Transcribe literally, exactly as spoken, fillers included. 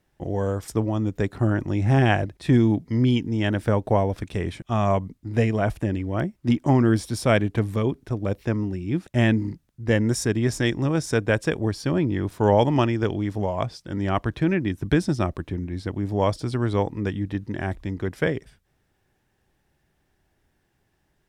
or the one that they currently had, to meet in the N F L qualification. Uh, they left anyway. The owners decided to vote to let them leave. And then the city of Saint Louis said, that's it. We're suing you for all the money that we've lost and the opportunities, the business opportunities that we've lost as a result, and that you didn't act in good faith.